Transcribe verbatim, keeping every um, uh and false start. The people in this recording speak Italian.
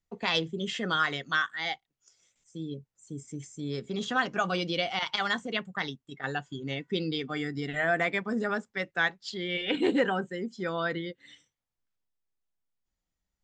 Ok, finisce male, ma è... Sì, sì, sì, sì, finisce male, però voglio dire, è, è una serie apocalittica alla fine, quindi voglio dire, non è che possiamo aspettarci rose e fiori.